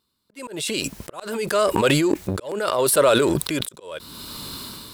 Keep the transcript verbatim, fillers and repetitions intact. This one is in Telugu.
ప్రతి మనిషి ప్రాథమిక మరియు గౌణ అవసరాలు తీర్చుకోవాలి.